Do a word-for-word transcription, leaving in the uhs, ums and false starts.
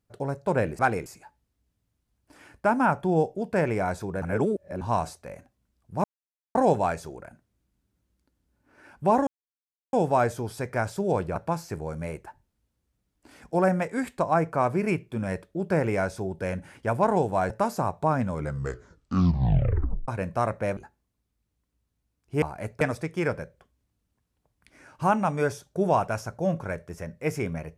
ole todellisia välillisiä. Tämä tuo uteliaisuuden haasteen, varovaisuuden. Varovaisuus sekä suojaa passivoi meitä. Olemme yhtä aikaa virittyneet uteliaisuuteen ja varovaisuuteen tasapainoilemme kahden tarpeen. Hienosti kirjoitettu. Hanna myös kuvaa tässä konkreettisen esimerkin